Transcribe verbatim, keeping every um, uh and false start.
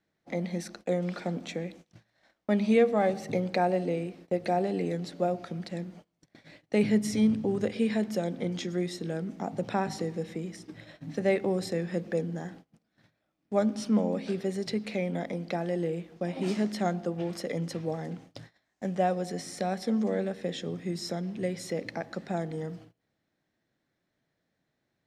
in his own country. When he arrived in Galilee, the Galileans welcomed him. They had seen all that he had done in Jerusalem at the Passover feast, for they also had been there. Once more he visited Cana in Galilee, where he had turned the water into wine. And there was a certain royal official whose son lay sick at Capernaum.